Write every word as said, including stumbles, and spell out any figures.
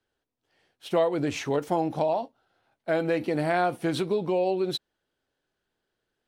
Start with a short phone call, and they can have physical goal and